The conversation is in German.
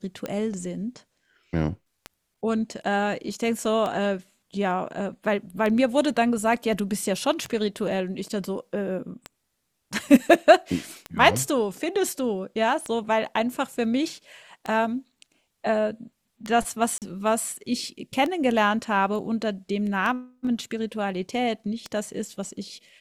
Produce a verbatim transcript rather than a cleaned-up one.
rituell sind. Ja. Und äh, ich denke so, äh, ja, äh, weil, weil mir wurde dann gesagt, ja, du bist ja schon spirituell. Und ich dann so, äh, meinst ja. du, findest du? Ja, so, weil einfach für mich ähm, äh, das, was, was ich kennengelernt habe unter dem Namen Spiritualität, nicht das ist, was ich